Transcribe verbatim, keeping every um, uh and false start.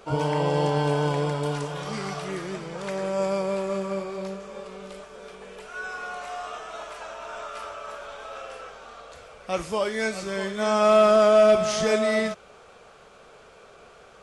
حرفای زینب شنید